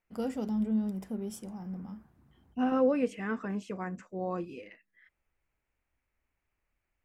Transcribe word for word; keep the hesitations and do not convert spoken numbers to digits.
歌手当中有你特别喜欢的吗？呃，我以前很喜欢戳爷，